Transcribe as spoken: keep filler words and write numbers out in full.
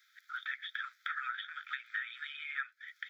Text approximately nine a m